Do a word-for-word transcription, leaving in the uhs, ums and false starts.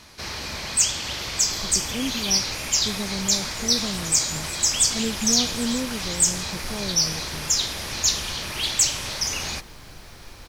But the intellect is of a more stable nature, and is more immovable than corporeal nature.